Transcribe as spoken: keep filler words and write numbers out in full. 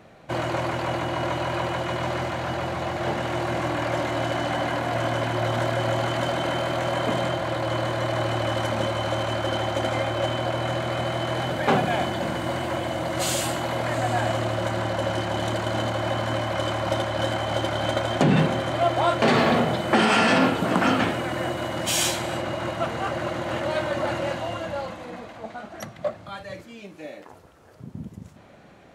Kiinteet.